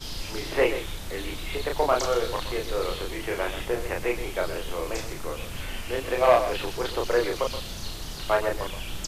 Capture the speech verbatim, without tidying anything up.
dos mil seis, el diecisiete coma nueve por ciento de los servicios de asistencia técnica de electrodomésticos no entregaban presupuesto previo por España.